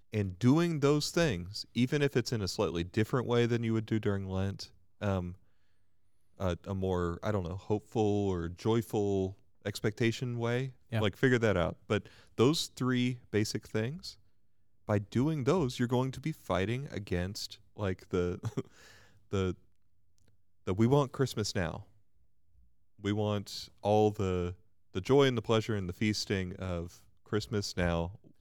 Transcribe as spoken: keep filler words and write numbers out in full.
And doing those things, even if it's in a slightly different way than you would do during Lent, um, a, a more, I don't know, hopeful or joyful expectation way, yeah. like figure that out. But those three basic things, by doing those, you're going to be fighting against like the, the, the we want Christmas now. We want all the the joy and the pleasure and the feasting of Christmas now.